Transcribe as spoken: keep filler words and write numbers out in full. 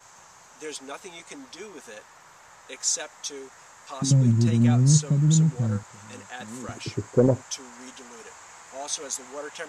there's nothing you can do with it except to possibly take out some, some water and add fresh to re-dilute it. Also, as the water temperature